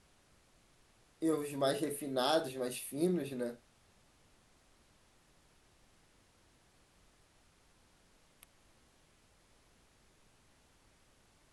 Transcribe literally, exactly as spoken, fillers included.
E os mais refinados, mais finos, né?